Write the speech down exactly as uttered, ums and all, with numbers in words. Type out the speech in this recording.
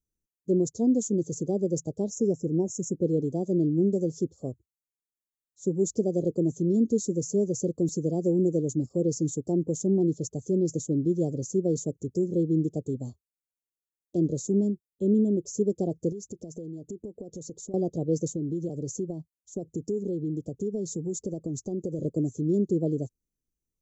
demostrando su necesidad de destacarse y afirmar su superioridad en el mundo del hip hop. Su búsqueda de reconocimiento y su deseo de ser considerado uno de los mejores en su campo son manifestaciones de su envidia agresiva y su actitud reivindicativa. En resumen, Eminem exhibe características de eneatipo cuatro sexual a través de su envidia agresiva, su actitud reivindicativa y su búsqueda constante de reconocimiento y validación.